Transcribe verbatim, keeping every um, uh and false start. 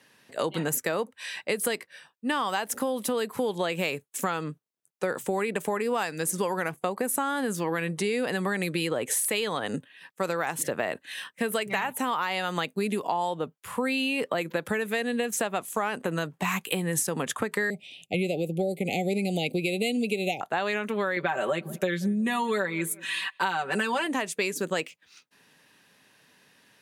open yeah. the scope. It's like, no, that's cool. Totally cool. Like, hey, from forty to forty-one, this is what we're going to focus on. This is what we're going to do. And then we're going to be like sailing for the rest yeah. of it. Cause like, yeah. that's how I am. I'm like, we do all the pre, like the preventative stuff up front. Then the back end is so much quicker. I do that with work and everything. I'm like, we get it in, we get it out. That way we don't have to worry about it. Like there's no worries. Um, and I want to touch base with like,